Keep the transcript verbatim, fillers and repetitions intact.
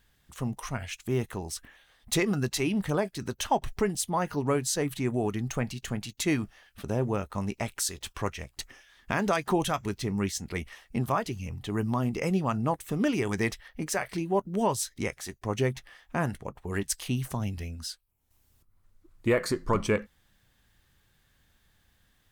from crashed vehicles. Tim and the team collected the top Prince Michael Road Safety Award in twenty twenty-two for their work on the Exit project. And I caught up with Tim recently, inviting him to remind anyone not familiar with it exactly what was the Exit project and what were its key findings. The Exit project